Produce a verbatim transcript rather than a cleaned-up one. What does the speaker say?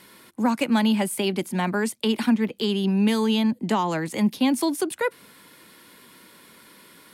Rocket Money has saved its members eight hundred eighty million dollars in canceled subscriptions.